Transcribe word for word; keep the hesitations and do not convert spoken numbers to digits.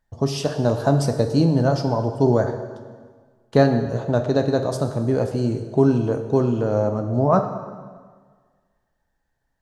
نخش احنا الخمسه كتيم نناقشه مع دكتور واحد. كان احنا كده كده اصلا كان بيبقى فيه كل كل مجموعه